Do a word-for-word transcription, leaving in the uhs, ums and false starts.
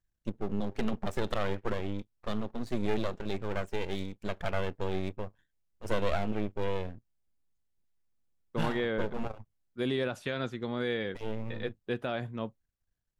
tipo, no, que no pase otra vez por ahí. Cuando consiguió y la otra le dijo gracias y la cara de todo y dijo, o sea, de Andrew fue, Como fue que como, de liberación, así como de, eh, "Eh, esta vez no